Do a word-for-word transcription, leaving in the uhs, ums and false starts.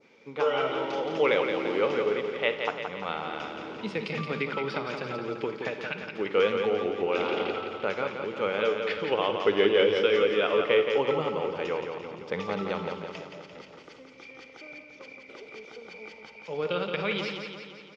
點解我我冇理由嚟背咗佢嗰啲 pattern 㗎嘛？呢隻 game 嗰啲高手係真係會背 pattern， 背九因歌好過啦。大家唔好再喺度話佢樣樣衰嗰啲啦。OK， 哦咁係咪好睇咗？整翻啲音樂。我覺得你可以。